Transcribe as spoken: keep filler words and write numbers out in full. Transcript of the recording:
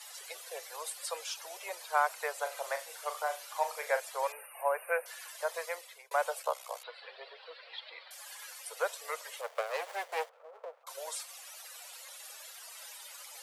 Interviews zum Studientag der Sakramentenkongregation heute unter dem Thema Das Wort Gottes in der Liturgie steht. So wird möglicherweise der Gruß